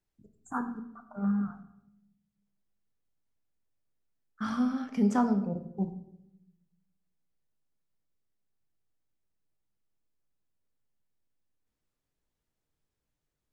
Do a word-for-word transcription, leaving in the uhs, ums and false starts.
아, 아, 괜찮은 거고.